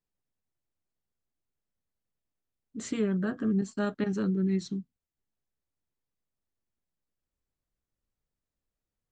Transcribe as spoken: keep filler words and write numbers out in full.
Sí, ¿verdad? También estaba pensando en eso.